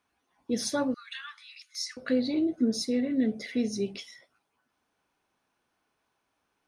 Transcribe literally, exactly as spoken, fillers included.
Yessaweḍ ula ad yeg tisuqilin i temsirin n tfizikt.